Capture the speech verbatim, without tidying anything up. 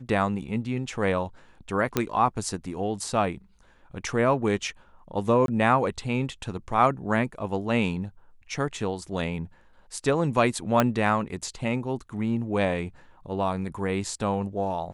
down the Indian Trail directly opposite the old site, a trail which, although now attained to the proud rank of a lane, Churchill's Lane, still invites one down its tangled green way along the gray stone wall.